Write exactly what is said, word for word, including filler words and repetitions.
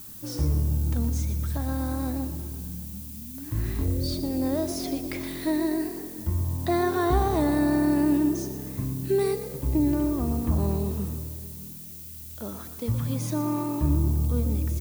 Dans ses bras, je ne suis que heureuse maintenant, hors des prisons où il n'existe